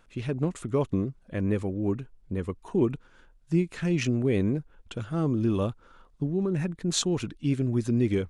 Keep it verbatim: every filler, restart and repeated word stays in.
She had not forgotten, and never would, never could, the occasion when, to harm Lilla, the woman had consorted even with the nigger,